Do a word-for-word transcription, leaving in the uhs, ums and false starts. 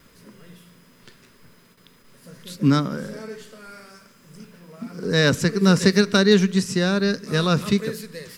Não, é, na Secretaria Judiciária, ela fica...